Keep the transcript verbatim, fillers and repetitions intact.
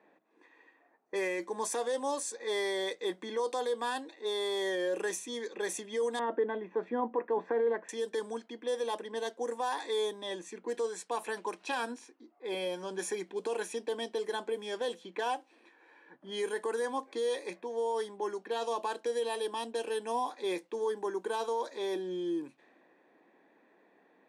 Eh, como sabemos, eh, el piloto alemán eh, reci recibió una penalización por causar el accidente múltiple de la primera curva en el circuito de Spa-Francorchamps, eh, donde se disputó recientemente el Gran Premio de Bélgica. Y recordemos que estuvo involucrado, aparte del alemán de Renault, eh, estuvo involucrado el,